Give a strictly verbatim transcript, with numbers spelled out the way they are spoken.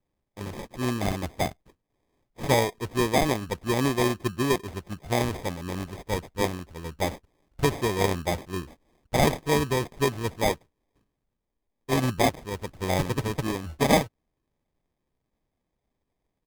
and it's a three-man effect. So if you're running, but the only way you could do it is if you corner someone, then you just start spraying until they bust, push their way and bust loose. But I sprayed those kids with like eighty bucks worth of cologne to take you in.